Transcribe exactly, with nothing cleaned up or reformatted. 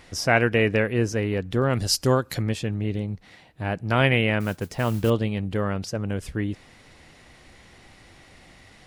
Saturday, there is a, a Durham Historic Commission meeting at nine a.m. at the Town Building in Durham, seven oh three